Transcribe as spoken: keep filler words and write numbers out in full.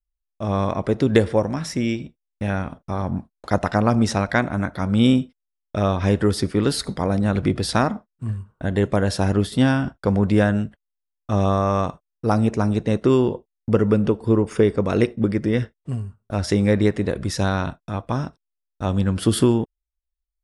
Eee, apa itu, deformasi, ya, mmm, katakanlah misalkan anak kami, eee, hydrocephalus, kepalanya lebih besar, Mmm. eee, daripada seharusnya, kemudian, eee, langit-langitnya itu berbentuk huruf V kebalik begitu ya, Mmm. eee, sehingga dia tidak bisa apa, eee, minum susu.